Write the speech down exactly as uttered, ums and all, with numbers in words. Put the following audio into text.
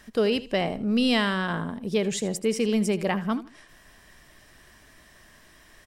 Το είπε μία γερουσιαστής, η Λίνντζεϊ Γκράχαμ.